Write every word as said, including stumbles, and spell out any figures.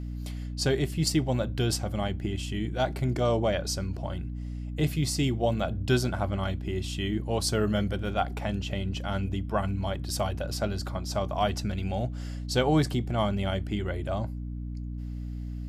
So if you see one that does have an I P issue, that can go away at some point. If you see one that doesn't have an I P issue, also remember that that can change and the brand might decide that sellers can't sell the item anymore. So always keep an eye on the I P radar.